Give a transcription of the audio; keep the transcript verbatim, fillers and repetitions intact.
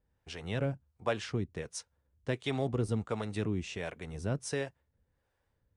инженера, Большой ТЭЦ. Таким образом, командирующая организация